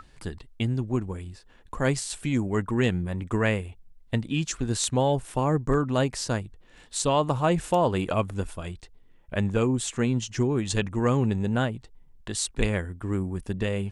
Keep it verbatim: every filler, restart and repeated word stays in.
In the woodways, Christ's few were grim and grey, and each with a small, far bird-like sight saw the high folly of the fight. And though strange joys had grown in the night, despair grew with the day.